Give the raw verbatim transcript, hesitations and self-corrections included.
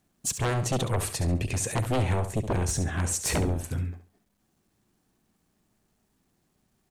It's planted often because every healthy person has two of them.